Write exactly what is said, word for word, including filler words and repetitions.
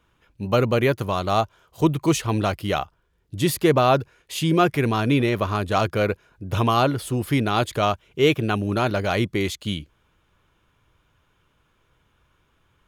بربریت والا خود کش حملہ کیا، جس کے بعد شیما کرمانی نے وہاں جا کر دھمال صوفی ناچ کا ایک نمونہ لگائی پیش کی۔